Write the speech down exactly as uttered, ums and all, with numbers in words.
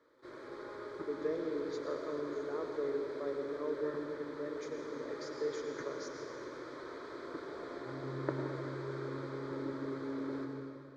The venues are owned and operated by the Melbourne Convention and Exhibition Trust.